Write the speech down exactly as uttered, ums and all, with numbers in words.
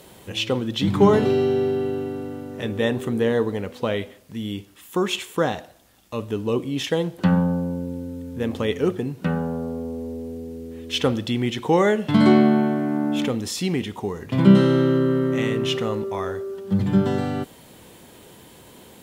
gonna strum with the G chord, and then from there we're gonna play the first fret of the low E string, then play it open, strum the D major chord, strum the C major chord, and strum our